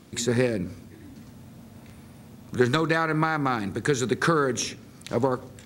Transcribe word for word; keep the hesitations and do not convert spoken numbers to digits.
weeks ahead. There's no doubt in my mind, because of the courage of our